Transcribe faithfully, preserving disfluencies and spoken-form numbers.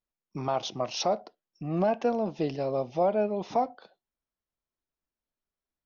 Març marçot, mata la vella a la vora del foc.